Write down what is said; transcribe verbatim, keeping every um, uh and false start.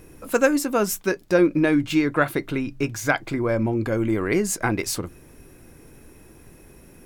For those of us that don't know geographically exactly where Mongolia is and its sort of